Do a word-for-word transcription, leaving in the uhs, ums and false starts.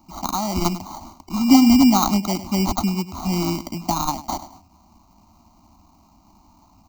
Hi. You know, maybe not in a great place to play that